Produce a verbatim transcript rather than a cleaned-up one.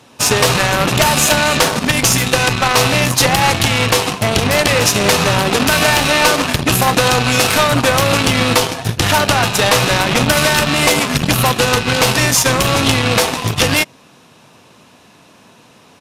Sit down, got some mixing up on his jacket, ain't in his head now. You marry him, your father will condone you. How about that now? You marry me, your father will disown you.